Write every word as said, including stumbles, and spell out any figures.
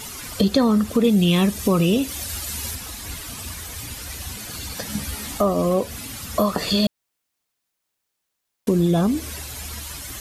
এটা অন করে নেওয়ার পরে ওকে করলাম।